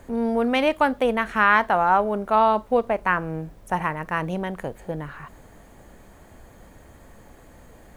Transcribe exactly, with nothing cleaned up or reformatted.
วุ้นไม่ได้กวนตีนนะคะแต่ว่าวุ้นก็พูดไปตามสถานการณ์ที่มันเกิดขึ้นนะคะ